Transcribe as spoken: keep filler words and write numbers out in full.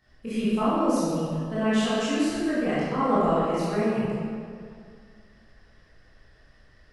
If he follows me, then I shall choose to forget all about his rank.